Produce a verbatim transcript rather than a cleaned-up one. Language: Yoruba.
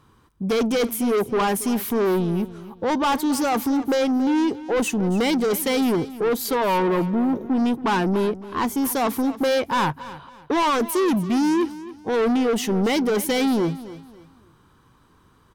Gẹ́gẹ́ tí Okwuasi fún èyí, ó bá tún sọ fún pé ní oṣù mẹ́jọ sẹ́yìn ó sọ ọ̀rọ̀ burúkú nípa mi, a sì sọ fún pé à wọ́n ti bí òun ní oṣù mẹ́jọ sẹ́yìn.